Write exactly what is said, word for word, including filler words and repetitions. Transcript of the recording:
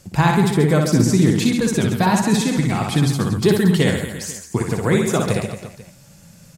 Package pickups and see your cheapest and fastest shipping options from different carriers with the rates updated.